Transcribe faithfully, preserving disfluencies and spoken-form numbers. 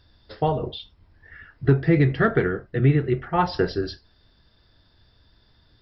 follows. The pig interpreter immediately processes